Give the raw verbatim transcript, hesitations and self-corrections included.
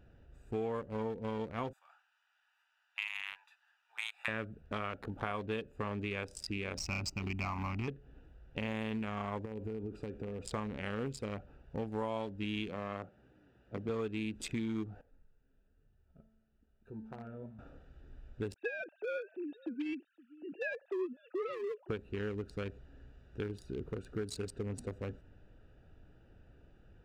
four hundred alpha. And we have uh, compiled it from the S C S S that we downloaded. And uh, although it looks like there are some errors, uh, overall the uh, ability to compile this. Click here. It looks like there's, of course, grid system and stuff like that.